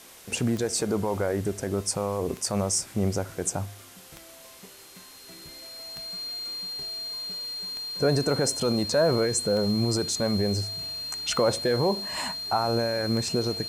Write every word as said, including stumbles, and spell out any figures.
Przybliżać się do Boga i do tego, co, co nas w Nim zachwyca. To będzie trochę stronnicze, bo jestem muzycznym, więc szkoła śpiewu, ale myślę, że taki